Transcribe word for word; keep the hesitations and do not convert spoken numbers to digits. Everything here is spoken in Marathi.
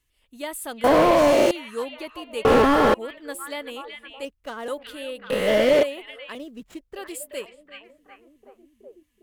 या संघटनेची योग्य ती देखभाल होत नसल्याने ते काळोखे, गेरलेले आणि विचित्र दिसते.